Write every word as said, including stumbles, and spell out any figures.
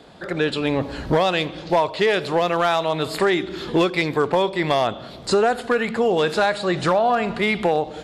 conditioning running while kids run around on the street looking for Pokemon. So that's pretty cool. It's actually drawing people